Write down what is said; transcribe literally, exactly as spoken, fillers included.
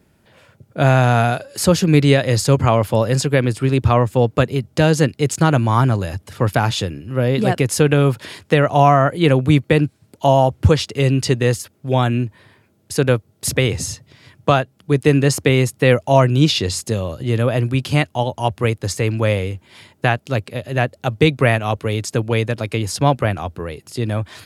Uh, social media is so powerful. Instagram is really powerful, but it doesn't, it's not a monolith for fashion, right? Yep. Like it's sort of, there are, you know, we've been all pushed into this one sort of space. But within this space, there are niches still, you know, and we can't all operate the same way that like uh, that a big brand operates, the way that like a small brand operates, you know.